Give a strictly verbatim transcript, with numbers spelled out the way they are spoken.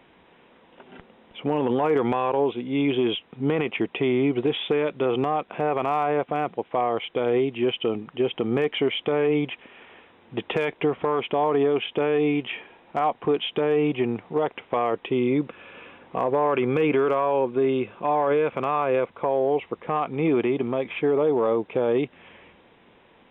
It's one of the later models that uses miniature tubes. This set does not have an I F amplifier stage, just a just a mixer stage, detector, first audio stage, output stage, and rectifier tube. I've already metered all of the R F and I F coils for continuity to make sure they were okay.